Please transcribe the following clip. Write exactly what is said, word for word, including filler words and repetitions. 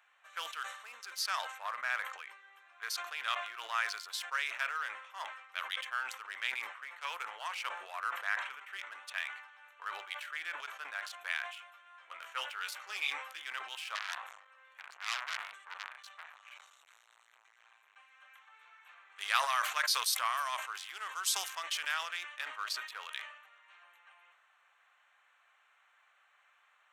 filter cleans itself automatically. This cleanup utilizes a spray header and pump that returns the remaining pre-coat and wash-up water back to the treatment tank, where it will be treated with the next batch. When the filter is clean, the unit will shut off. It is now ready for the next batch. The L R FlexoStar offers universal functionality and versatility.